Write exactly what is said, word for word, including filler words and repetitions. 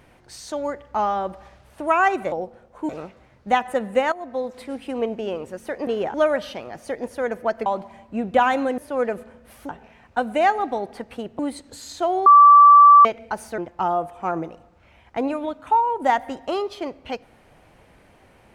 sort of thriving who that's available to human beings, a certain flourishing, a certain sort of what they called eudaimon sort of available to people whose soul it a certain of harmony. And you'll recall that the ancient picture